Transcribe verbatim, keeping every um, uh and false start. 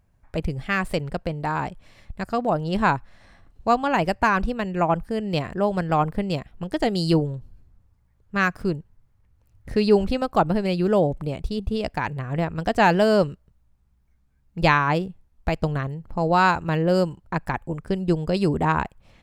ไปถึงห้าเซนก็เป็นได้นะเขาบอกอย่างนี้ค่ะว่าเมื่อไหร่ก็ตามที่มันร้อนขึ้นเนี่ยโลกมันร้อนขึ้นเนี่ยมันก็จะมียุงมากขึ้นคือยุงที่เมื่อก่อนไม่เคยมีในยุโรปเนี่ยที่ที่อากาศหนาวเนี่ยมันก็จะเริ่มย้ายไปตรงนั้นเพราะว่ามันเริ่มอากาศอุ่นขึ้นยุงก็อยู่ได้